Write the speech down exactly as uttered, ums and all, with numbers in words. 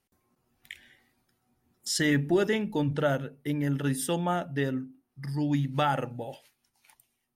Se puede encontrar en el rizoma del ruibarbo.